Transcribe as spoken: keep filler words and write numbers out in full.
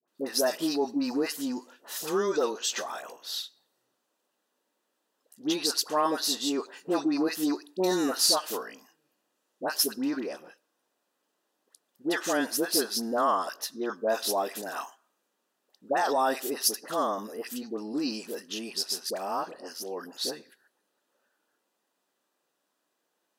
is that he will be with you through those trials. Jesus promises you he'll be with you in the suffering. That's the beauty of it. Dear friends, this is not your best life now. That life is to come if you believe that Jesus is God as Lord and Savior.